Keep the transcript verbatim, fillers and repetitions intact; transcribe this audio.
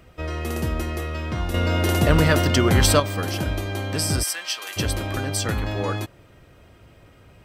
And we have the do-it-yourself version. This is essentially just the printed circuit board